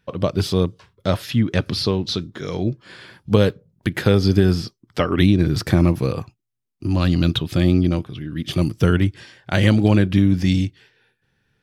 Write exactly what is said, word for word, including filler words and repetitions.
talked about this a, a few episodes ago, but because it is thirty and it is kind of a monumental thing, you know, because we reached number thirty, I am going to do the